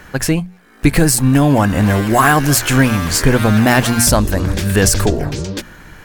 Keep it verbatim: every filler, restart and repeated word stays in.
galaxy? Because no one in their wildest dreams could have imagined something this cool.